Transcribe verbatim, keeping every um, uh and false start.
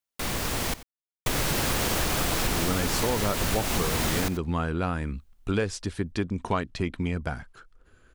When I saw that whopper on the end of my line, blessed if it didn't quite take me aback.